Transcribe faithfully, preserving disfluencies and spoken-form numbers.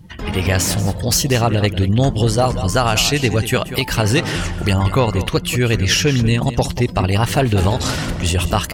Les dégâts sont considérables avec de nombreux arbres arrachés, des voitures écrasées ou bien encore des toitures et des cheminées emportées par les rafales de vent. Plusieurs parcs